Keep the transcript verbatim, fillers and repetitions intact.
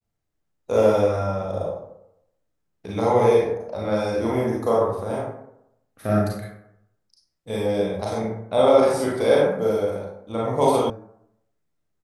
آه اللي هو ايه، انا يومي بيتكرر، فاهم؟ فهمتك. آه عشان انا بحس باكتئاب آه لما اوصل.